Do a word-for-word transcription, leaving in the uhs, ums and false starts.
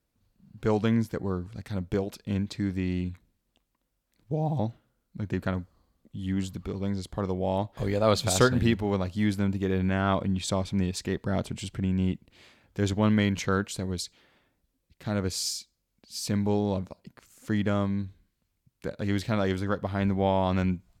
buildings that were like kind of built into the wall. Like they've kind of used the buildings as part of the wall. Oh yeah, that was so fascinating. Certain people would like use them to get in and out, and you saw some of the escape routes, which was pretty neat. There's one main church that was kind of a s- symbol of like freedom. That like it was kind of like it was like right behind the wall, and then